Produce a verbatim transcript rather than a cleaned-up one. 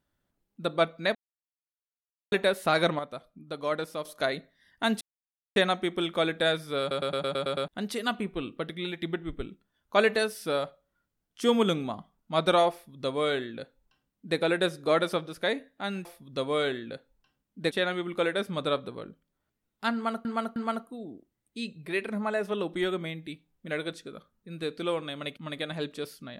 The but Nepal call it as Sagar Mata, the goddess of sky, and China people call it as uh, and China people, particularly Tibet people, call it as uh, Chomolungma, mother of the world. They call it as goddess of the sky and the world. The China people call it as mother of the world. And మనకు మనకు మనకు ఈ greater Himalayas వల్ల ఉపయోగం ఏంటి మీరు అడగచ్చు కదా. ఇంత ఎత్తులో ఉన్నాయి, మనకి మనకైనా హెల్ప్ చేస్తున్నాయా?